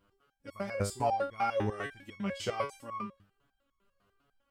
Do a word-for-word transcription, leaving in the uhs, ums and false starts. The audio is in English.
if I had a smaller guy where I could get my shots from,